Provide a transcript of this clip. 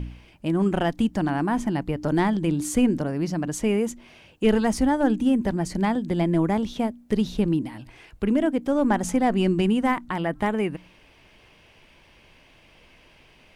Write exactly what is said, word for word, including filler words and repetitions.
en un ratito nada más en la peatonal del centro de Villa Mercedes y relacionado al Día Internacional de la Neuralgia Trigeminal. Primero que todo, Marcela, bienvenida a la tarde.